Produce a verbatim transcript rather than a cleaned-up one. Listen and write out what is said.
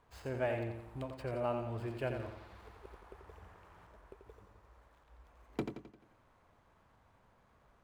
surveying nocturnal animals in general.